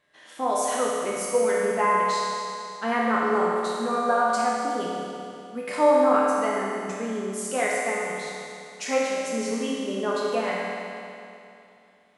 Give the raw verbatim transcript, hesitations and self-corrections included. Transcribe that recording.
False hope and scorn be banished. I am not loved, nor loved have been. Recall not then dreams scarce vanished. Traitors mislead me not again.